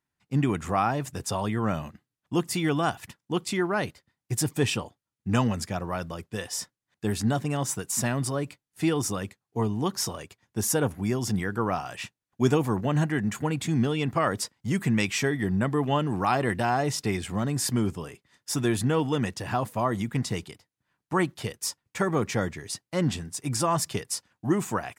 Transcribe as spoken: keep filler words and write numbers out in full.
into a drive that's all your own. Look to your left. Look to your right. It's official. No one's got a ride like this. There's nothing else that sounds like, feels like, or looks like the set of wheels in your garage. With over one hundred twenty-two million parts, you can make sure your number one ride or die stays running smoothly. So there's no limit to how far you can take it. Brake kits, turbochargers, engines, exhaust kits, roof racks,